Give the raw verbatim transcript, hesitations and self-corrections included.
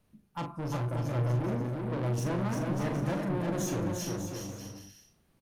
Ha posat a la zona de declaracions.